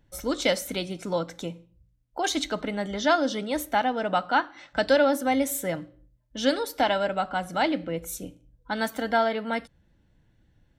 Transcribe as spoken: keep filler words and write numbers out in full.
случая встретить лодки. Кошечка принадлежала жене старого рыбака, которого звали Сэм. Жену старого рыбака звали Бетси. Она страдала ревматизмом.